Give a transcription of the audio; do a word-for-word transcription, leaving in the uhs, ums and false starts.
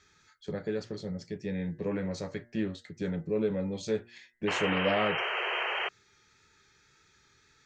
Son aquellas personas que tienen problemas afectivos, que tienen problemas, no sé, de soledad,